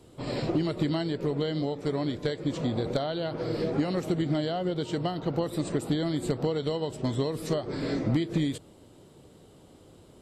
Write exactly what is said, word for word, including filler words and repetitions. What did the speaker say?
imati manje problema u okviru onih tehničkih detalja. I ono što bih najavio, da će Banka Poštanska štedionica pored ovog sponzorstva biti